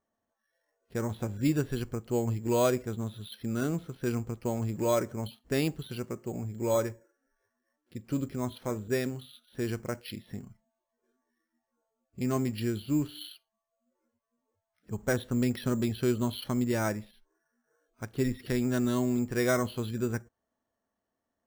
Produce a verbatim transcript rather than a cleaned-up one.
Que a nossa vida seja para a tua honra e glória, que as nossas finanças sejam para a tua honra e glória, que o nosso tempo seja para a tua honra e glória, que tudo que nós fazemos seja para ti, Senhor. Em nome de Jesus, eu peço também que o Senhor abençoe os nossos familiares, aqueles que ainda não entregaram suas vidas a